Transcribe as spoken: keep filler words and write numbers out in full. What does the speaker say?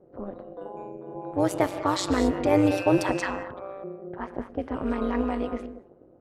Gut. Wo ist der Froschmann, der nicht runtertaucht? Du hast das Gitter um mein langweiliges